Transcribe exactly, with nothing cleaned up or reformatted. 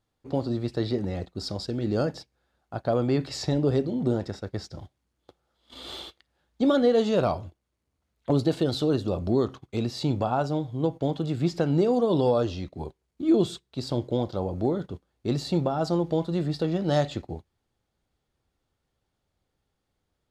do ponto de vista genético são semelhantes, acaba meio que sendo redundante essa questão. De maneira geral, os defensores do aborto, eles se embasam no ponto de vista neurológico. E os que são contra o aborto, eles se embasam no ponto de vista genético.